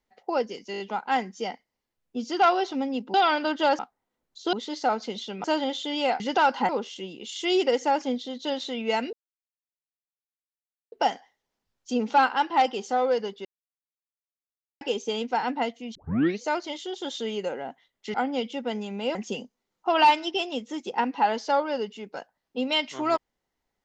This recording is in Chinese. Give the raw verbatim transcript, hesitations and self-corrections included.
破解这桩案件。你知道为什么你不？所有人都知道，所以不是萧琴师吗？萧琴失业，直到台有失忆，失忆的萧琴师，这是原本警方安排给萧睿的角色，给嫌疑犯安排剧情。萧琴师是失忆的人，而你剧本你没有情。后来你给你自己安排了萧睿的剧本，里面除了